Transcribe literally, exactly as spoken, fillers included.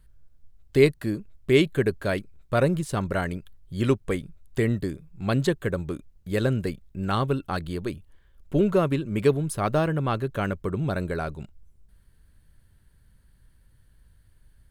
தேக்கு, பேய்க்கடுக்காய், பறங்கி சாம்ராணி, இலுப்பை, தெண்டு, மஞ்சக்கடம்பு, எலந்தை, நாவல் ஆகியவை பூங்காவில் மிகவும் சாதாரணமாகக் காணப்படும் மரங்களாகும்.